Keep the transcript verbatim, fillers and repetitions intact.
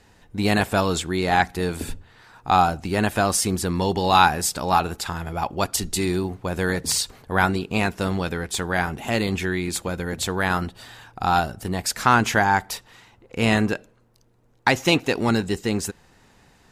The N F L is reactive. Uh, the N F L seems immobilized a lot of the time about what to do, whether it's around the anthem, whether it's around head injuries, whether it's around uh, the next contract. And I think that one of the things that